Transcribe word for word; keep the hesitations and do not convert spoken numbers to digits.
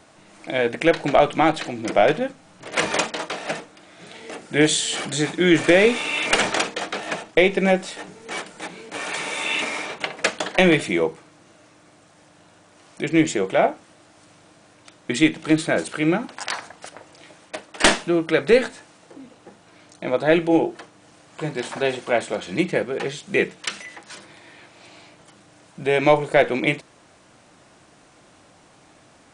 Uh, de klep komt automatisch komt naar buiten. Dus er zit U S B, Ethernet en wifi op. Dus nu is hij al klaar. U ziet de printsnelheid is prima. Doe de klep dicht. En wat een heleboel printers van deze prijsklasse niet hebben is dit. De mogelijkheid om in te